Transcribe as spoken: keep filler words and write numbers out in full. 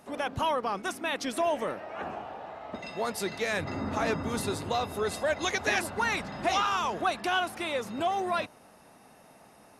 with that powerbomb. This match is over. Once again, Hayabusa's love for his friend. Look at this! Wait! Hey! Wow! Wait, Ganosuke has no right...